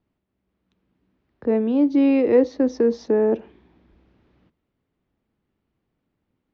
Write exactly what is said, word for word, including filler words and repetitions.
комедии ссср